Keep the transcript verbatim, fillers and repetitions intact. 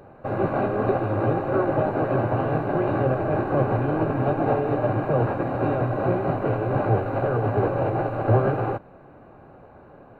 until six p m Tuesday for Carol World.